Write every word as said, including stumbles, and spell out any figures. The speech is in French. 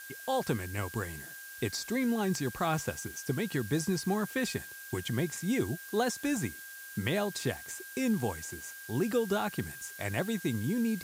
The ultimate no-brainer. It streamlines your processes to make your business more efficient, which makes you less busy. Mail checks, invoices, legal documents, and everything you need